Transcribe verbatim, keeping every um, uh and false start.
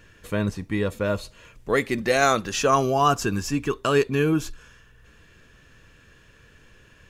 Fantasy B F Fs, breaking down Deshaun Watson, Ezekiel Elliott news.